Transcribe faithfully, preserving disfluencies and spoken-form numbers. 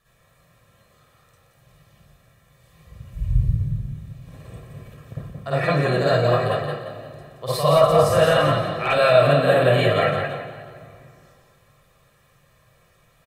الحمد لله وحده والصلاة والسلام على من لا نبي بعده.